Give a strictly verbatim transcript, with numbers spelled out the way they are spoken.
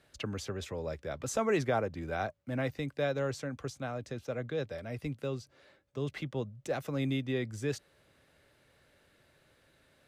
customer service role like that. But somebody's got to do that. And I think that there are certain personality types that are good at that. And I think those those people definitely need to exist.